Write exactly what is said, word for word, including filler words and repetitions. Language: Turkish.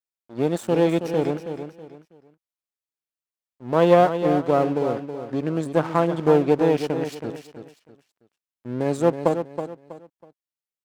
Yeni soruya geçiyorum. Maya uygarlığı günümüzde hangi bölgede yaşamıştır? Mezopotamya,